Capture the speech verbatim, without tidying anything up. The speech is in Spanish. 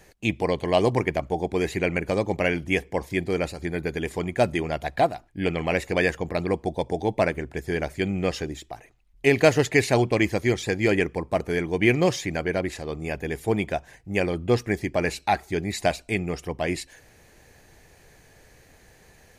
Y por otro lado, porque tampoco puedes ir al mercado a comprar el diez por ciento de las acciones de Telefónica de una tacada. Lo normal es que vayas comprándolo poco a poco para que el precio de la acción no se dispare. El caso es que esa autorización se dio ayer por parte del gobierno sin haber avisado ni a Telefónica ni a los dos principales accionistas en nuestro país